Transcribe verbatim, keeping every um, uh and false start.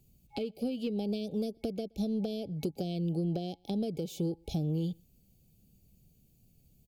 ꯑꯩꯈꯣꯏꯒꯤ ꯃꯅꯥꯛ ꯅꯛꯄꯗ ꯐꯝꯕ ꯗꯨꯀꯥꯟꯒꯨꯝꯕ ꯑꯃꯗꯁꯨ ꯐꯪꯏ꯫